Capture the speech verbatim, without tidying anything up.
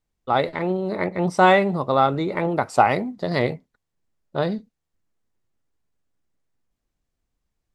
lại ăn ăn ăn sang hoặc là đi ăn đặc sản chẳng hạn. Đấy.